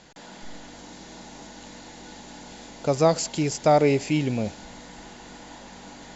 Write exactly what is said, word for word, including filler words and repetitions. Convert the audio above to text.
казахские старые фильмы